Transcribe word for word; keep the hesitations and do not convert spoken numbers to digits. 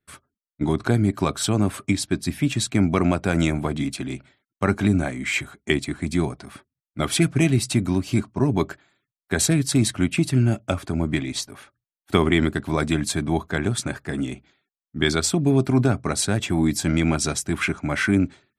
гудками клаксонов и специфическим бормотанием водителей, проклинающих этих идиотов. Но все прелести глухих пробок касаются исключительно автомобилистов, в то время как владельцы двухколесных коней без особого труда просачиваются мимо застывших машин